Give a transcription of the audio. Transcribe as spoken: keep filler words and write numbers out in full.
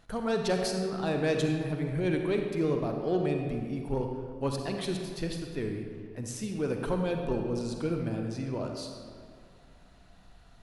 Comrade Jackson, I imagine, having heard a great deal about all men being equal, was anxious to test the theory and see whether Comrade Bull was as good a man as he was.